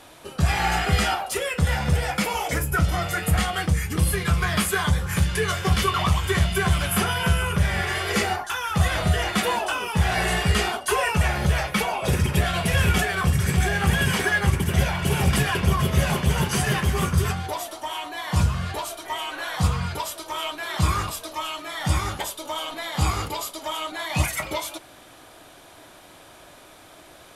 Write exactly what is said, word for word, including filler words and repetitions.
It's the perfect timing. You see the man shining. Get up off the wall, damn down and turn.